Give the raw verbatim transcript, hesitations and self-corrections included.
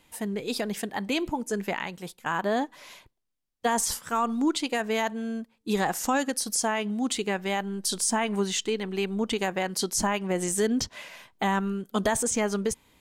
finde ich, und ich finde, an dem Punkt sind wir eigentlich gerade, dass Frauen mutiger werden, ihre Erfolge zu zeigen, mutiger werden, zu zeigen, wo sie stehen im Leben, mutiger werden, zu zeigen, wer sie sind. Ähm, und das ist ja so ein bisschen